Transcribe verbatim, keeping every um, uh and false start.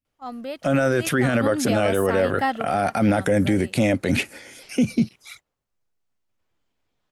another three hundred bucks a night or whatever. I, I'm not going to do the camping.